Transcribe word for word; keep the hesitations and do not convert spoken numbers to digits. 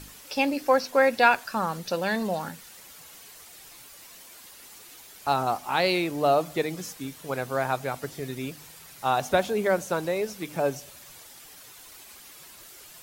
candy foursquare dot com to learn more. Uh, I love getting to speak whenever I have the opportunity, uh, especially here on Sundays, because